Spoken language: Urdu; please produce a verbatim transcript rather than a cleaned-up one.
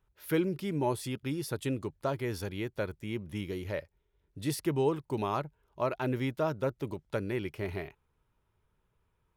فلم کی موسیقی سچن گپتا کے ذریعے ترتیب دی گئی ہے، جس کے بول کمار اور انویتا دت گپتن نے لکھے ہیں۔